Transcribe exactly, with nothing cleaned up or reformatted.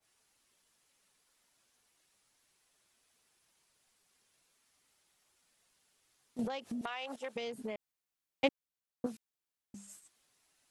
Like, mind your business.